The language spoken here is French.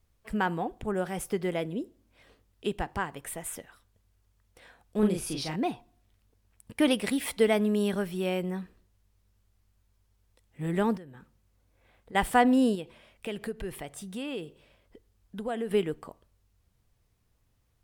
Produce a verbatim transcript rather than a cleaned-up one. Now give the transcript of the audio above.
maman pour le reste de la nuit et papa avec sa sœur. On ne sait jamais que les griffes de la nuit reviennent. Le lendemain, la famille, quelque peu fatiguée, doit lever le camp.